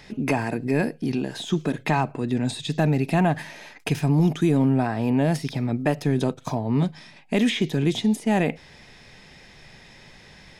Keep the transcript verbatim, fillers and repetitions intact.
Garg, il super capo di una società americana che fa mutui online, si chiama better punto com, è riuscito a licenziare